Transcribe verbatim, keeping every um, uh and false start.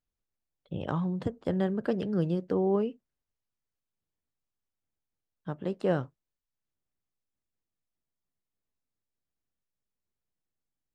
Thì ông không thích cho nên mới có những người như tôi. Hợp lý chưa?